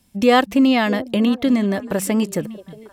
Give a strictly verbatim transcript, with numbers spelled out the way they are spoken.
വിദ്യാർത്ഥിനിയാണ് എണീറ്റുനിന്ന് പ്രസംഗിച്ചത്